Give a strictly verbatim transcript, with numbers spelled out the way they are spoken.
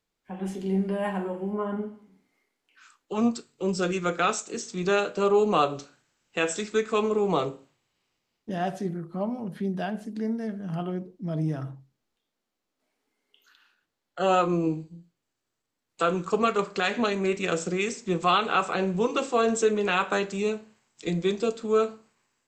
Hallo Siglinde, hallo Roman. Und unser lieber Gast ist wieder der Roman. Herzlich willkommen, Roman. Ja, herzlich willkommen und vielen Dank, Siglinde. Hallo Maria. Ähm, dann kommen wir doch gleich mal in medias res. Wir waren auf einem wundervollen Seminar bei dir in Winterthur